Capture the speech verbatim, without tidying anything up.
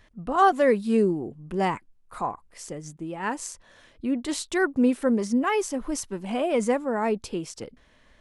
"Bother you, Black Cock," says the ass. "You disturbed me from as nice a wisp of hay as ever I tasted."